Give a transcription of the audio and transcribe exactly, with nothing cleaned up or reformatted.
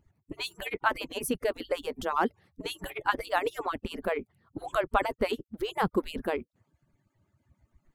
நீங்கள் அதை நேசிக்கவில்லை என்றால் நீங்கள் அதை அணிய மாட்டீர்கள், உங்கள் பணத்தை வீணாக்குவீர்கள்.